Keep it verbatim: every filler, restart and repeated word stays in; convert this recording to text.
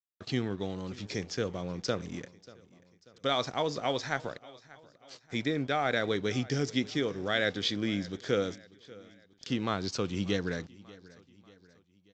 humor going on if you can't tell by what I'm telling you yet. But I was I was I was half right. He didn't die that way, but he does get killed right after she leaves because keep in mind I just told you he gave her that